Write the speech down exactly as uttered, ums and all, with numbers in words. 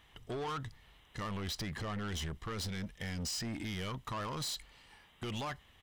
org. Carlos D. Carter is your president and C E O. Carlos, good luck